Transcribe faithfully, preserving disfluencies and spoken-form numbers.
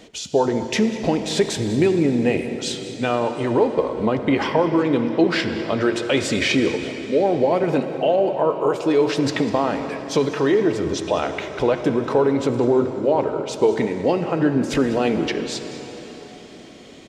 sporting two point six million names. Now, Europa might be harboring an ocean under its icy shield, more water than all our earthly oceans combined. So the creators of this plaque collected recordings of the word water spoken in one hundred three languages.